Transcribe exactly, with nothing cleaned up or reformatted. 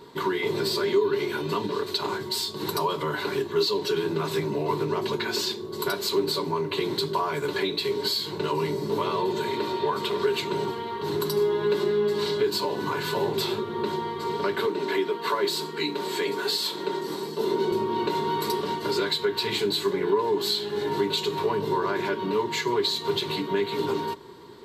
create the Sayuri a number of times. However, it resulted in nothing more than replicas. That's when someone came to buy the paintings, knowing, well, they weren't original. It's all my fault. I couldn't pay the price of being famous. As expectations for me rose, it reached a point where I had no choice but to keep making them.